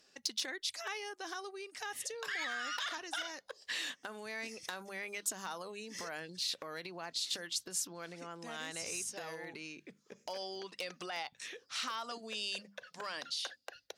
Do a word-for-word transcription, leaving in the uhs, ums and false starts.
to church, Kaya, the Halloween costume, or how does that? I'm wearing I'm wearing it to Halloween brunch. Already watched church this morning online at eight thirty. So old and black Halloween brunch.